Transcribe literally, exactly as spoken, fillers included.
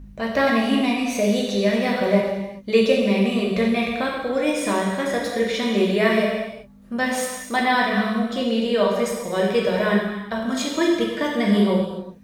पता नहीं मैंने सही किया या गलत, लेकिन मैंने इंटरनेट का पूरे साल का सब्सक्रिप्शन ले लिया है। बस मना रहा हूँ कि मेरी ऑफ़िस कॉल के दौरान अब मुझे कोई दिक्कत नहीं हो।